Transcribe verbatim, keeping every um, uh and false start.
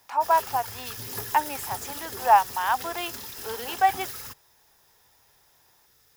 थाव बाथ्रा दि आंनि सासे लोगोआ माबोरै ओरैबायदि